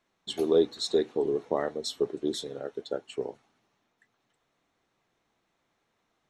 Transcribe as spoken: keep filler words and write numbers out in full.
relate to stakeholder requirements for producing an architectural